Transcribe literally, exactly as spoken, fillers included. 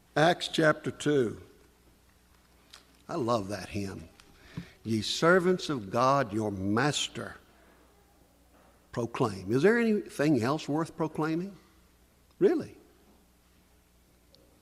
Acts chapter two. I love that hymn. Ye servants of God, your master proclaim. Is there anything else worth proclaiming? Really?